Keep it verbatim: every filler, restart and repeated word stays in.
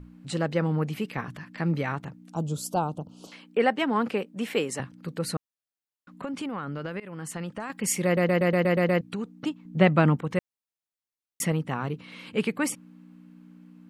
Ce l'abbiamo modificata, cambiata, aggiustata e l'abbiamo anche difesa, tutto sommato, continuando ad avere una sanità che si tutti debbano poter sanitari e che questi